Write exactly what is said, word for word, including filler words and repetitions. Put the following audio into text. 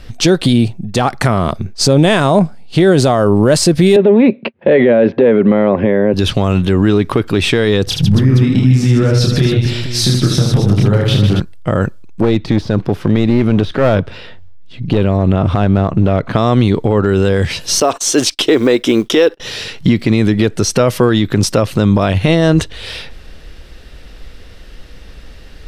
jerky dot com. So now, here is our recipe of the week. Hey guys, David Merrill here. I just wanted to really quickly share you. It's a really easy recipe, super simple. The directions are way too simple for me to even describe. You get on uh, high mountain dot com, you order their sausage making kit. You can either get the stuffer or you can stuff them by hand.